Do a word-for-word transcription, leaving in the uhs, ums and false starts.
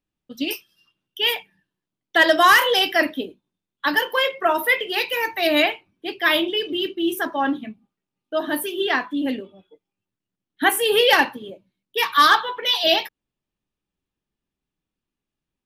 जी कि तलवार लेकर के अगर कोई प्रॉफिट ये कहते हैं कि kindly be piece upon him, तो हंसी ही आती है, लोगों को हंसी ही आती है कि आप अपने एक